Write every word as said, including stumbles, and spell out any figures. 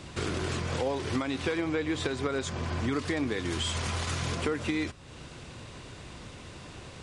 all humanitarian values as well as European values. Turkey